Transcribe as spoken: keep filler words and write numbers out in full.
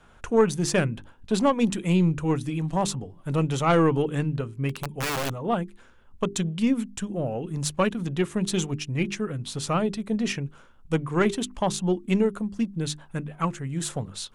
towards this end does not mean to aim towards the impossible and undesirable end of making all men alike, but to give to all, in spite of the differences which nature and society condition, the greatest possible inner completeness and outer usefulness.